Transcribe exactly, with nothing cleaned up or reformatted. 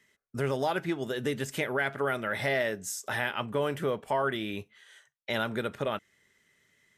there's a lot of people that they just can't wrap it around their heads. I'm going to a party and I'm going to put on